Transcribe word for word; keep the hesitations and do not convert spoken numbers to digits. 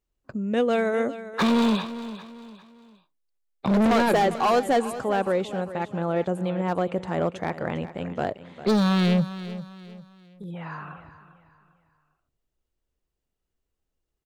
Miller. That's all it says. All it says is collaboration with Mac Miller. It doesn't even have like a title track or anything, but mm. yeah.